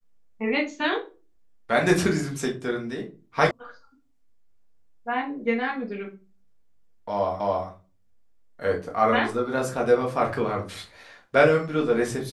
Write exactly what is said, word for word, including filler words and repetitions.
Evet sen? Ben de turizm sektöründeyim. Hangi? Ben genel müdürüm. Aa, aa. Evet, Sen? aramızda biraz kademe farkı varmış. Ben ön büroda resepsiyon